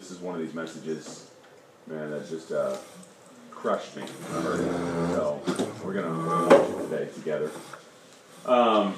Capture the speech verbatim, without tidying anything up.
This is one of these messages, man, that just uh, crushed me. I heard it. So we're going to watch it today together. Um,